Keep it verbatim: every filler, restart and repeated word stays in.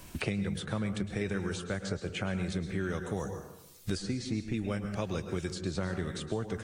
Kingdoms coming to pay their respects at the Chinese imperial court. The C C P went public with its desire to export the